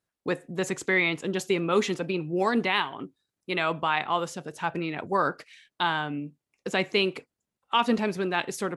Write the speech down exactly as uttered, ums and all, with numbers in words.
with this experience and just the emotions of being worn down, you know, by all the stuff that's happening at work. Um, is I think oftentimes when that is sort of